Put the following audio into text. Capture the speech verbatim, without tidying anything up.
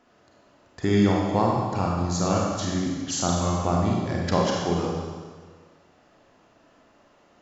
Tay Yong Kwang, Thamizhavel G Sarangapani and George Collyer.